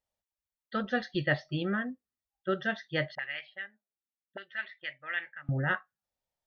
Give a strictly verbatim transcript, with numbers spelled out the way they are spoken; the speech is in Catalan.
Tots els qui t'estimen, tots els qui et segueixen, tots els qui et volen emular.